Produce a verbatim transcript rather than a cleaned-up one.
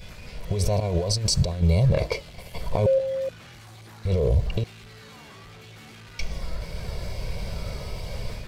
was that I wasn't dynamic. I hitter.